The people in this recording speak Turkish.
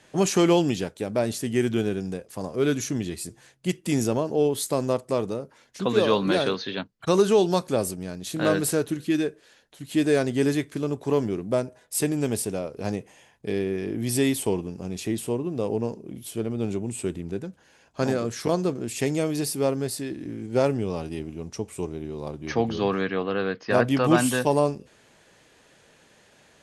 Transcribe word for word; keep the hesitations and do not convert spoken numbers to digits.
Ama şöyle olmayacak ya, ben işte geri dönerim de falan, öyle düşünmeyeceksin. Gittiğin zaman o standartlarda, çünkü Kalıcı ya- olmaya yani çalışacağım. kalıcı olmak lazım yani. Şimdi ben Evet. mesela Türkiye'de Türkiye'de yani gelecek planı kuramıyorum. Ben seninle mesela hani e, vizeyi sordun, hani şeyi sordun da onu söylemeden önce bunu söyleyeyim dedim. Hani Olur. şu anda Schengen vizesi vermesi vermiyorlar diye biliyorum. Çok zor veriyorlar diyor Çok biliyorum. zor veriyorlar, evet. Ya Ya bir hatta ben burs de falan